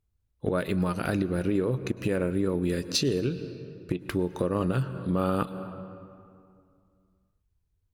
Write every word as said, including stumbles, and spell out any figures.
wa i mwaka alip aryo ki pyeraryo wiye acel pi two korona ma